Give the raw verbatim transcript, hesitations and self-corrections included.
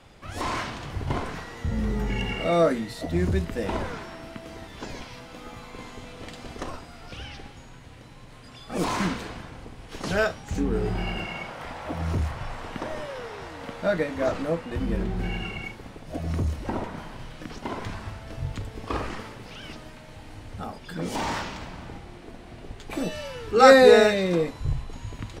Oh, you stupid thing. Oh, shoot. Ah, too early. Okay, got it. Nope, didn't get it. Oh, come on. Blocked it!